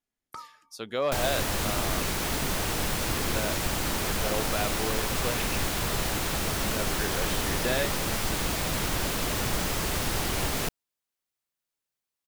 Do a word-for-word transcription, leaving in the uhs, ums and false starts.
So go ahead. Um, get that, get that old bad boy in clinic. Have a great rest of your day.